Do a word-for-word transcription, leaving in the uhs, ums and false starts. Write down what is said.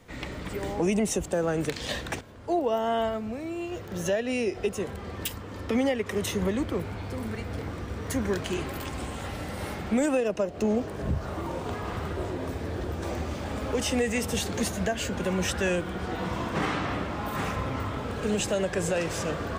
Увидимся в Таиланде. Уа, мы взяли эти... Поменяли, короче, валюту. Тубрики. Тубрики. Мы в аэропорту. Очень надеюсь, что пустят Дашу, потому что... Потому что она коза и все.